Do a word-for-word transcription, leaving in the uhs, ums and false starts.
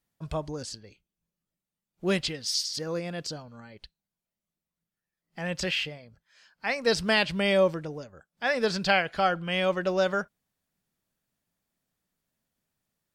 publicity, which is silly in its own right. And it's a shame. I think this match may over-deliver. I think this entire card may over-deliver.